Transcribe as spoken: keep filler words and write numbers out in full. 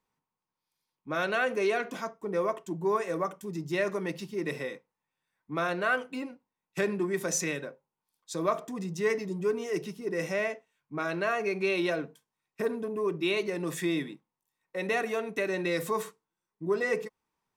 manange yaltu hakkunde waktu goo e waktuji jeegome kikiɗe he manan ɗin hendu wifa seeɗa so waktuji jeeɗiɗi joni e kikiɗe he manange nge yaltu hendu ndu deeƴa no feewi e nder yontere nde fof nguleki